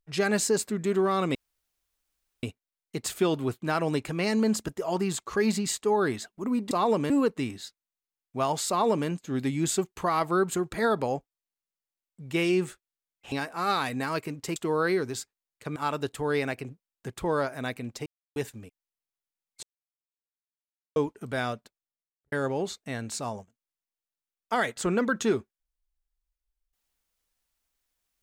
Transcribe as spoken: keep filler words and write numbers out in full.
Genesis through Deuteronomy. It's filled with not only commandments, but all these crazy stories. What do we do Solomon do with these? Well, Solomon, through the use of proverbs or parable, gave, ah, now I can take story or this come out of the Torah and I can the Torah and I can take it with me. Quote about parables and Solomon. All right, so number two.